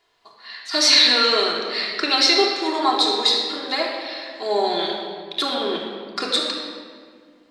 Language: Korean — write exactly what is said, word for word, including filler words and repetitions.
사실은 그냥 십오 프로만 주고 싶은데 어 좀 그쪽